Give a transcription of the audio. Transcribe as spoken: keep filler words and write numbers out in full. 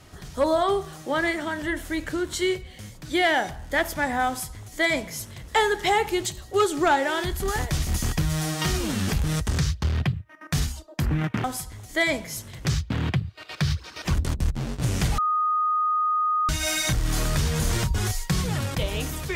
Hello? one eight hundred free coochie? Yeah, that's my house. Thanks. And the package was right on its way. House. Thanks.